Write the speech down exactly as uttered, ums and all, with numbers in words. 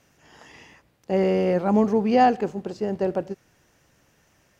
Eh, Ramón Rubial, que fue un presidente del Partido